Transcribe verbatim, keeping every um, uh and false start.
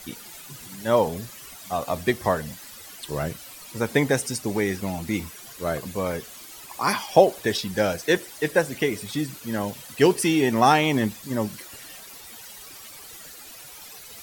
no, a, a big part of me. Right. Because I think that's just the way it's going to be. Right. But I hope that she does. If if that's the case, if she's, you know, guilty and lying and, you know,